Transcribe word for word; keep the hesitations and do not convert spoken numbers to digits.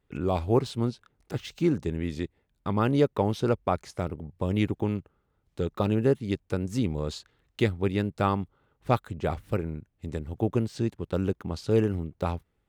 لاہورس منٛز تشکیل دِنہٕ وِزِ امانیہ کونسل آف پاکستانُک بانی رکن تہٕ کنوینر یہِ تنظیٖم ٲس کینٛہہ ؤرۍ یَن تام فخ جعفرن ہٕنٛدٮ۪ن حقوٗقن سۭتۍ متعلق مسائلن ہُنٛد تحفظ